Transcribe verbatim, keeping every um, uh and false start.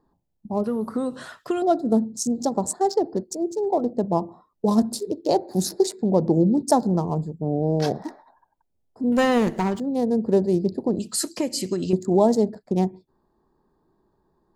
맞아. 그 그래 가지고 나 진짜 나 사실 그 찡찡거릴 때 막 와 티비 깨 부수고 싶은 거야 너무 짜증 나 가지고. 근데 나중에는 그래도 이게 쪼끔 익숙해지고 이게 좋아지니까 그냥